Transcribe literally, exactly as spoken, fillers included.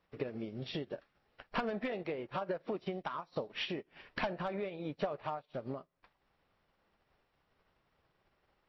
这个明智的。他们便给他的父亲打手势，看他愿意叫他什么。